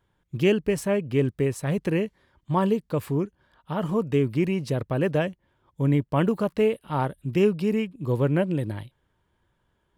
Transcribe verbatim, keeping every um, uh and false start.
ᱜᱮᱞᱯᱮᱥᱟᱭ ᱜᱮᱞᱯᱮ ᱥᱟᱹᱦᱤᱛᱨᱮ ᱢᱟᱞᱤᱠ ᱠᱟᱯᱷᱩᱨ ᱟᱨᱦᱚᱸ ᱫᱮᱵᱽᱜᱤᱨᱤ ᱡᱟᱨᱯᱟ ᱞᱮᱫᱟᱭ, ᱩᱱᱤ ᱯᱟᱹᱰᱩ ᱠᱟᱛᱮ ᱟᱨ ᱫᱮᱵᱽᱜᱤᱨᱤ ᱜᱚᱵᱷᱚᱨᱱᱚᱨ ᱞᱮᱱᱟᱭ ᱾